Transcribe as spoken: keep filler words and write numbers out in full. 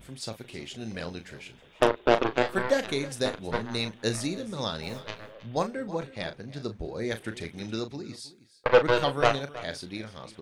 from suffocation and malnutrition. For decades, that woman named Azita Melania wondered what happened to the boy after taking him to the police, recovering in a Pasadena hospital.